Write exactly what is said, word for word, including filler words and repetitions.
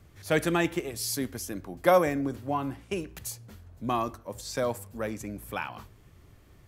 So to make it, it's super simple. Go in with one heaped mug of self-raising flour.